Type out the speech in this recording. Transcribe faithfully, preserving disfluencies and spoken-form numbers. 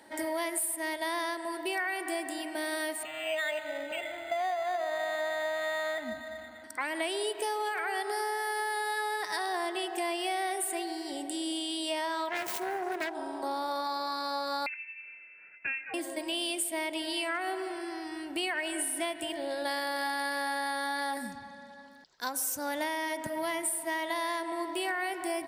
والسلام بعدد ما في علم الله عليك وعلى آلك يا سيدي يا رسول الله اثني سريعا بعزة الله الصلاة والسلام بعدد